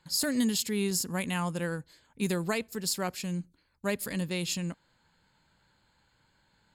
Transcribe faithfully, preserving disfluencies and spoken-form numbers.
certain industries right now that are either ripe for disruption, ripe for innovation,